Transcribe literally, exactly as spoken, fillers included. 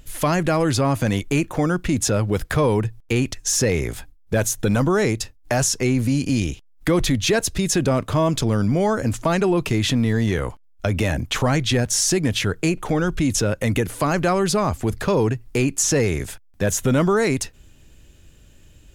five dollars off any eight-corner pizza with code eight save. That's the number eight, S A V E. Go to jets pizza dot com to learn more and find a location near you. Again, try Jet's signature eight-corner pizza and get five dollars off with code eight save. That's the number eight.